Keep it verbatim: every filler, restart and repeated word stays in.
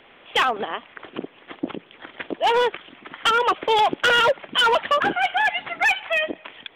Down there. Uh, ow, my foot. Ow! Ow, I can't. Oh my God, it's a rapist!